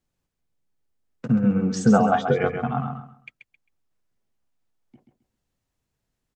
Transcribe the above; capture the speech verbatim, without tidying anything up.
うん、素直な人を選ぶかな。